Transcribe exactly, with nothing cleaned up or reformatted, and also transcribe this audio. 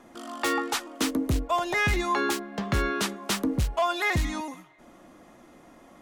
Only you. Only you.